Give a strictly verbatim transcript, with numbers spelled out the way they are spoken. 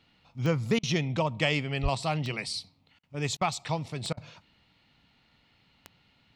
the vision God gave him in Los Angeles at this vast conference.